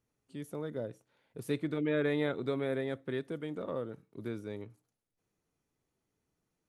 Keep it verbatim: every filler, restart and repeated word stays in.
que são legais. Eu sei que o do Homem-Aranha, o do Homem-Aranha preto é bem da hora, o desenho.